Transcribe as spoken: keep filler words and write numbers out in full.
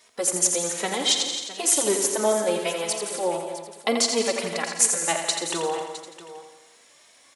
Business being finished, he salutes them on leaving as before, and never conducts them back to the door.